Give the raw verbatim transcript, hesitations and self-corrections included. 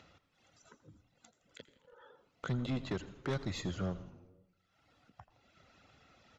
кондитер пятый сезон.